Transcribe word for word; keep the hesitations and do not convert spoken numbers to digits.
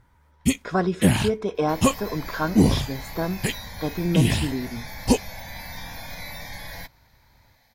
Qualifizierte Ärzte und Krankenschwestern retten Menschenleben.